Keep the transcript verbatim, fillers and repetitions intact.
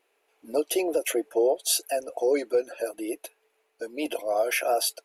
Noting that reports, and Reuben heard it, a Midrash asked,